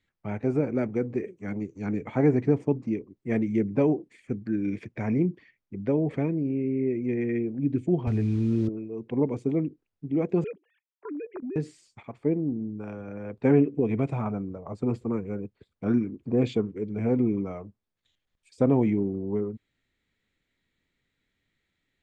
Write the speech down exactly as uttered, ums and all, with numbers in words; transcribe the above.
وهكذا. لا بجد يعني، يعني حاجه زي كده فاضي يعني، يبداوا في ال- في التعليم، يبداوا فعلا ي- ي- يضيفوها للطلاب. اصلا دلوقتي مثلا الناس حرفيا آه، بتعمل واجباتها على ال- على الذكاء الاصطناعي يعني. يعني اللي هي الشب- اللي هي ال- في ثانوي